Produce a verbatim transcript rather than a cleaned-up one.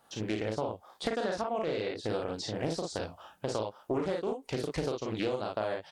준비를 해서 최근에 삼월에 제가 런칭을 했었어요. 그래서 올해도 계속해서 좀 이어나갈